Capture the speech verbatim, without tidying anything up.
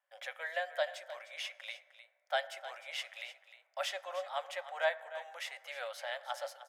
तांचे कडल्यान तांची भुरगीं शिकलीं तांची भुरगीं शिकलीं अशें करून आमचें पुराय कुटुंब शेती वेवसायांत आसा सर.